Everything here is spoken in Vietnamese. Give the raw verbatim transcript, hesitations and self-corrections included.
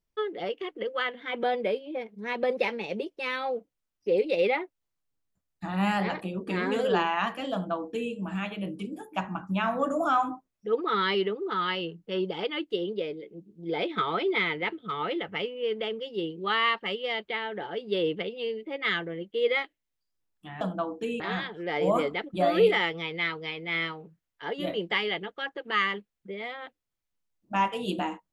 để khách để qua hai bên, để hai bên cha mẹ biết nhau, kiểu vậy đó. À, là kiểu kiểu ừ. như là cái lần đầu tiên mà hai gia đình chính thức gặp mặt nhau đó, đúng không? Đúng rồi, đúng rồi. Thì để nói chuyện về lễ hỏi nè, đám hỏi là phải đem cái gì qua, phải trao đổi gì, phải như thế nào rồi này kia đó. À, lần đầu tiên đó, à. là Ủa, đám cưới vậy... là ngày nào ngày nào. Ở dưới vậy? Miền Tây là nó có tới ba đó. Ba cái gì bà?